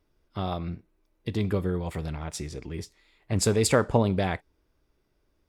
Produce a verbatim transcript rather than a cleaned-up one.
Um, it didn't go very well for the Nazis, at least. And so they start pulling back.